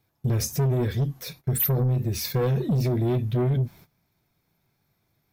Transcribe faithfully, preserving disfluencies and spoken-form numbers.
La stélérite peut former des sphères isolées de